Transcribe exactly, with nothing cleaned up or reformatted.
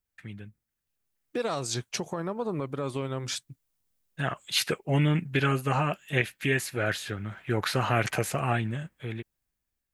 miydin? Birazcık çok oynamadım da biraz oynamıştım. Ya işte onun biraz daha F P S versiyonu. Yoksa haritası aynı. Öyle